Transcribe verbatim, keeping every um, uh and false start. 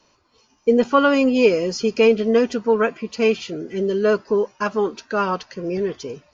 In the following years he gained a notable reputation in the local avant-garde community.